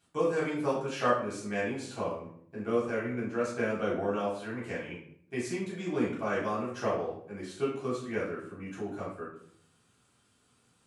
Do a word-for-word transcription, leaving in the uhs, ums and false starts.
Both having felt the sharpness of Manning's tongue, and both having been dressed down by Warrant Officer McKenney, they seemed to be linked by a bond of trouble, and they stood close together for mutual comfort.